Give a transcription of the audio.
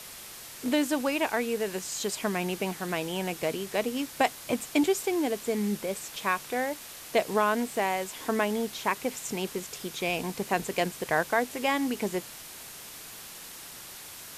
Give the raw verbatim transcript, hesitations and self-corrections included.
there's a way to argue that this is just Hermione being Hermione and a goody-goody, but it's interesting that it's in this chapter that Ron says, Hermione, check if Snape is teaching Defense Against the Dark Arts again, because if